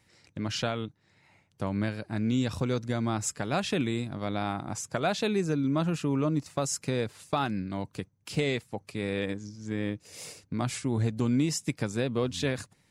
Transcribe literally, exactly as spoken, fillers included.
למשל, אתה אומר, אני יכול להיות גם ההשכלה שלי, אבל ההשכלה שלי זה משהו שהוא לא נתפס כפן, או ככיף, או כאיזה משהו הדוניסטי כזה, בעוד